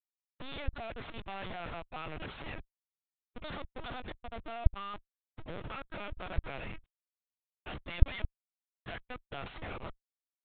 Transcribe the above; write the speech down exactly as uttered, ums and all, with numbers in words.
एकादशीमायाः पालनस्य पुनः पुनः विफलता मां होमाकातरकारयति। अस्ते वयं दण्डं दास्यामः।